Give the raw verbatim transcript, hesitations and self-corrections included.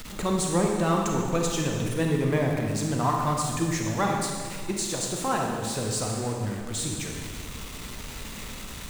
comes right down to a question of defending Americanism and our constitutional rights, it's justifiable to set aside ordinary procedure.